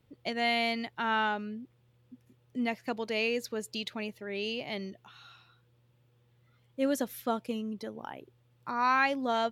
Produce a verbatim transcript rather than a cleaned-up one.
And then um, next couple days was D twenty-three, and oh, it was a fucking delight. I love